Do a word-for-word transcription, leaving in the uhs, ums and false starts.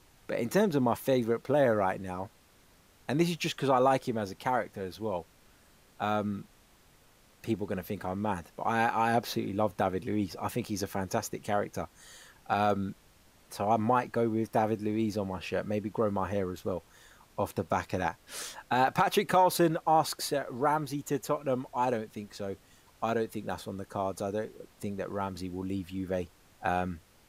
But in terms of my favourite player right now, and this is just because I like him as a character as well, um, people are going to think I'm mad, but I, I absolutely love David Luiz. I think he's a fantastic character. Um, so I might go with David Luiz on my shirt, maybe grow my hair as well off the back of that. Uh, Patrick Carlson asks uh, Ramsey to Tottenham. I don't think so. I don't think that's on the cards. I don't think that Ramsey will leave Juve. Um,